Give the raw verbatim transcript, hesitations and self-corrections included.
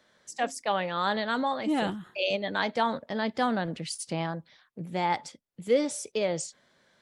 stuff's going on, and I'm only yeah. fifteen, and I don't and I don't understand that this is